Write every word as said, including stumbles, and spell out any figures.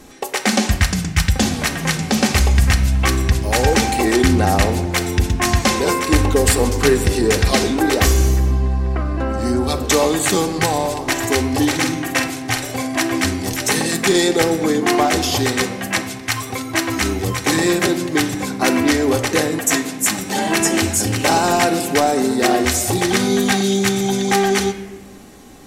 Okay, now let's give God some praise here. Hallelujah. You have done so much for me. You have taken away my shame. You have given me a new identity, and that is why I sing.